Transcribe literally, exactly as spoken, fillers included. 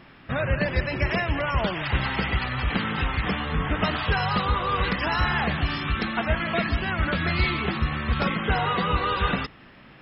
Heard it and you think I am wrong. 'Cause I'm so tired of everybody staring at me. 'Cause I'm so